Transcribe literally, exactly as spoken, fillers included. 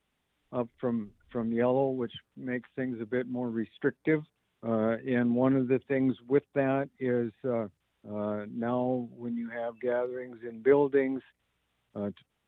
up from, from yellow, which makes things a bit more restrictive. Uh, and one of the things with that is uh, uh, now when you have gatherings in buildings, uh,